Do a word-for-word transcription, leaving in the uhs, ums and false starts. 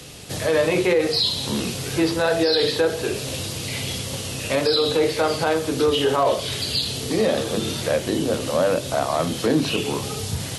In any case, he's not yet accepted. And it'll take some time to build your house. Yeah, that is on principle.